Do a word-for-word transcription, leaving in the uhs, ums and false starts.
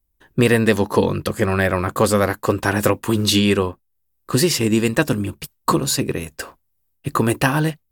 Mi rendevo conto che non era una cosa da raccontare troppo in giro. Così sei diventato il mio piccolo segreto e come tale